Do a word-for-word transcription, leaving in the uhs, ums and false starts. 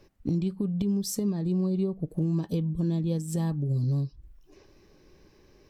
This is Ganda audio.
Ndi ku ddimu ssemalimu ery'okukuuma ebbona lya zzaabu ono.